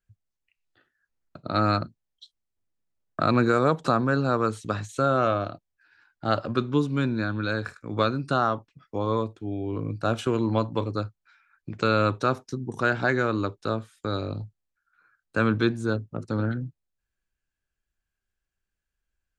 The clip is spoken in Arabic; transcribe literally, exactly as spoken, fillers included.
آه انا جربت اعملها بس بحسها ه- بتبوظ مني يعني من الاخر، وبعدين تعب حوارات، وانت عارف شغل المطبخ ده. انت بتعرف تطبخ اي حاجة ولا بتعرف آه، تعمل بيتزا؟ بتعرف تعمل ايه؟